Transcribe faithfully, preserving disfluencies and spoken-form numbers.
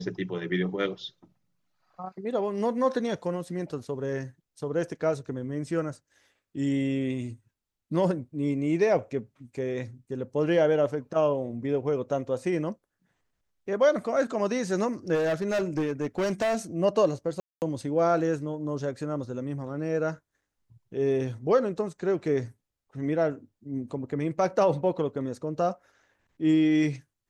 ese tipo de videojuegos. Ah, mira, no, no tenía conocimiento sobre, sobre este caso que me mencionas y no, ni, ni idea que, que, que le podría haber afectado un videojuego tanto así, ¿no? Que bueno, como, es como dices, ¿no? Eh, al final de, de cuentas, no todas las personas somos iguales, no, no reaccionamos de la misma manera. Eh, bueno, entonces creo que, mira, como que me ha impactado un poco lo que me has contado. Y